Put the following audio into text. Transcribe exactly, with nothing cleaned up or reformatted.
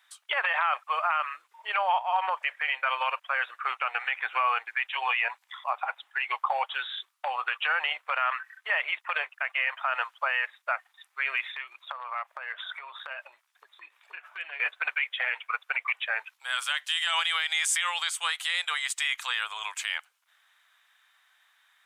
Yeah, they have, but um, you know, I'm of the opinion that a lot of players improved under Mick as well individually, and I've had some pretty good coaches over the journey. But um, yeah, he's put a, a game plan in place that's really suited some of our players' skill set, and it's, it's been a, it's been a big change, but it's been a good change. Now, Zach, do you go anywhere near Cyril this weekend, or you steer clear of the Little Champ?